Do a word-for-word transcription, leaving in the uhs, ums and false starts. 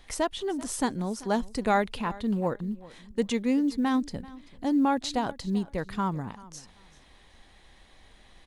exception of the sentinels left to guard Captain Wharton, the dragoons mounted and marched out to meet their comrades.